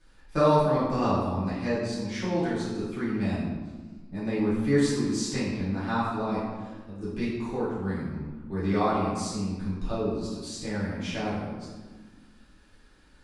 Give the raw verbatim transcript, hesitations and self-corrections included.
fell from above on the heads and shoulders of the three men, and they were fiercely distinct in the half-light of the big courtroom where the audience seemed composed of staring shadows.